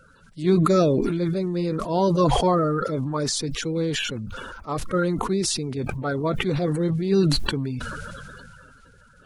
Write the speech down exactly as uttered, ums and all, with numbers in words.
You go, leaving me in all the horror of my situation, after increasing it by what you have revealed to me.